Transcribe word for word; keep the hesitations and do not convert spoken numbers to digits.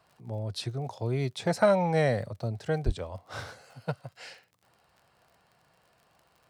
뭐 지금 거의 최상의 어떤 트렌드죠.